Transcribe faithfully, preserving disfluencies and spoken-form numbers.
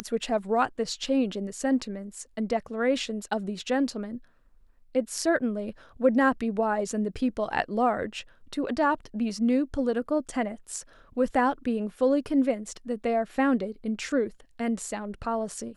which have wrought this change in the sentiments and declarations of these gentlemen, it certainly would not be wise in the people at large to adopt these new political tenets without being fully convinced that they are founded in truth and sound policy.